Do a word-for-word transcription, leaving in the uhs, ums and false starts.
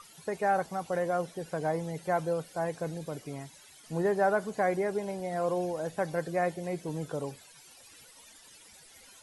उसे क्या रखना पड़ेगा, उसके सगाई में क्या व्यवस्थाएं करनी पड़ती हैं। मुझे ज़्यादा कुछ आइडिया भी नहीं है और वो ऐसा डट गया है कि नहीं तुम ही करो।